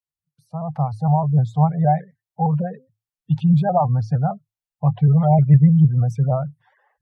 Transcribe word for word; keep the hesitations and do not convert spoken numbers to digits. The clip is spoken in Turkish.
sana tavsiyem al Restoran. Yani orada ikinci el al mesela. Atıyorum eğer dediğim gibi mesela